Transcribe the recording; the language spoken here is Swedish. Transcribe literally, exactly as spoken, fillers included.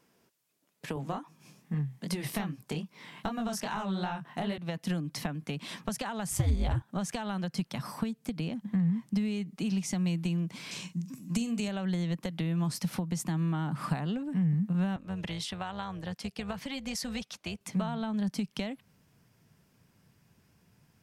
Prova. Mm. Du är femtio. Ja, men vad ska alla, eller du vet runt femtio, vad ska alla säga? Vad ska alla andra tycka? Skit i det. Mm. Du är liksom i din, din del av livet där du måste få bestämma själv. Mm. Vem, vem bryr sig vad alla andra tycker? Varför är det så viktigt vad alla andra tycker?